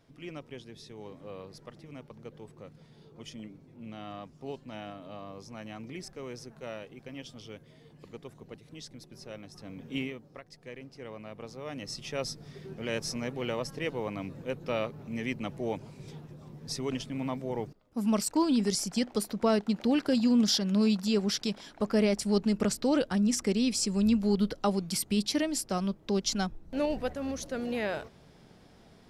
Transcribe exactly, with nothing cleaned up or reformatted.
Дисциплина, прежде всего, спортивная подготовка, очень плотное знание английского языка и, конечно же, подготовка по техническим специальностям. И практикоориентированное образование сейчас является наиболее востребованным. Это видно по сегодняшнему набору. В морской университет поступают не только юноши, но и девушки. Покорять водные просторы они, скорее всего, не будут, а вот диспетчерами станут точно. Ну, потому что мне